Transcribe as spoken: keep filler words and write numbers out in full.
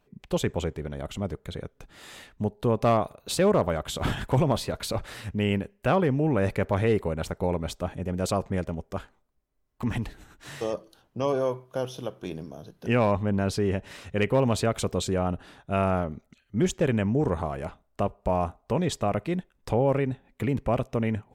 tosi positiivinen jakso, mä tykkäsin. Että. Mutta tuota, seuraava jakso, kolmas jakso, niin tää oli mulle ehkä jopa heikoin näistä kolmesta. En tiedä mitä sä oot mieltä, mutta kun men... No joo, käy se läpi, niin mä sitten. Joo, mennään siihen. Eli kolmas jakso tosiaan, ää, mysteerinen murhaaja tappaa Tony Starkin, Thorin, Clint Bartonin,